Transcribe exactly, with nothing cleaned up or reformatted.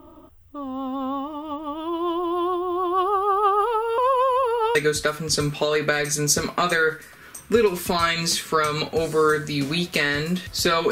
Lego stuff and some poly bags and some other little finds from over the weekend. So